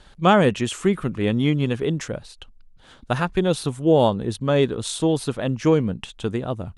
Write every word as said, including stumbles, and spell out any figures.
Marriage is frequently an union of interest. The happiness of one is made a source of enjoyment to the other.